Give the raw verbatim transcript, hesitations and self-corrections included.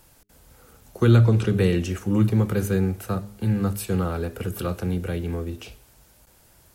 Quella contro i belgi fu l'ultima presenza in nazionale per Zlatan Ibrahimović.